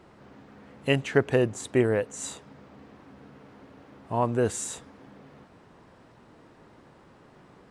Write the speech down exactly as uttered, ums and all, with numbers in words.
intrepid spirits on this